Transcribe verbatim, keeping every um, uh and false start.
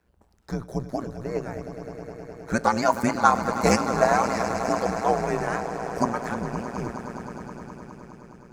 คือคุณพูดอย่างนั้นได้ยังไงคือตอนนี้ออฟฟิศเรามันเจ๊งอยู่แล้วเนี่ยพูดตรงๆเลยนะคุณมาทำอย่างนี้